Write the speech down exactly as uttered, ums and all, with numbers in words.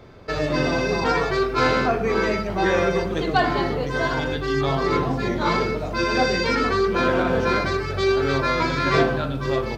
C'est pas le même que ça. Le dimanche. Alors, euh, notre